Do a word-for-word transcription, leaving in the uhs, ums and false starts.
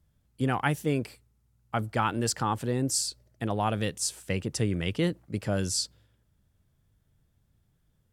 You know, I think I've gotten this confidence, and a lot of it's fake it till you make it, because